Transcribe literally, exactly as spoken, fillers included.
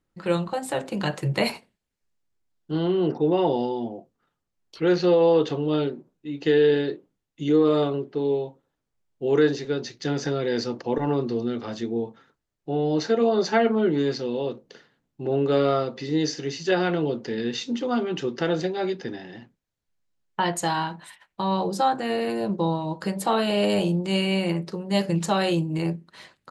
그런 컨설팅 같은데? 음, 고마워. 그래서 정말 이게 이왕 또 오랜 시간 직장 생활에서 벌어놓은 돈을 가지고 어, 새로운 삶을 위해서 뭔가 비즈니스를 시작하는 건데 신중하면 좋다는 생각이 드네. 맞아. 어, 우선은 뭐 근처에 있는, 동네 근처에 있는